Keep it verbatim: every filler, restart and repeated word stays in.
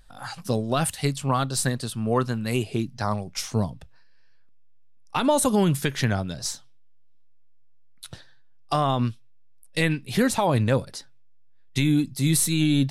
the left hates Ron DeSantis more than they hate Donald Trump. I'm also going fiction on this. Um, and here's how I know it. Do you, do you see